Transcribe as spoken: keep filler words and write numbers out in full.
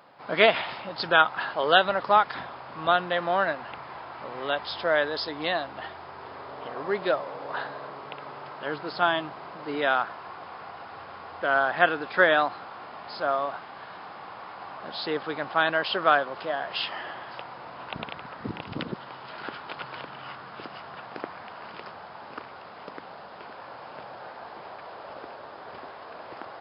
Okay, it's about eleven o'clock Monday morning. Let's try this again. Here we go. There's the sign, the, uh, the head of the trail. So let's see if we can find our survival cache.